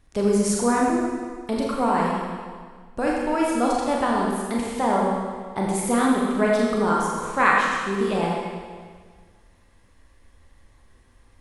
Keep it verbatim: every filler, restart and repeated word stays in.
There was a scramble and a cry. Both boys lost their balance and fell, and the sound of breaking glass crashed through the air.